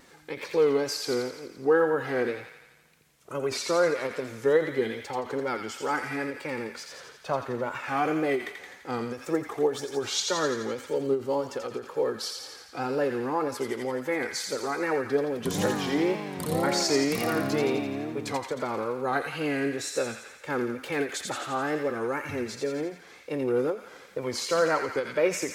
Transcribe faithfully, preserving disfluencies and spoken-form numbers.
a clue as to where we're heading. Uh, we started at the very beginning talking about just right-hand mechanics, talking about how to make um, the three chords that we're starting with. We'll move on to other chords uh, later on as we get more advanced. But right now we're dealing with just our G, our C, and our D. We talked about our right hand, just the kind of mechanics behind what our right hand's doing in rhythm. And we started out with that basic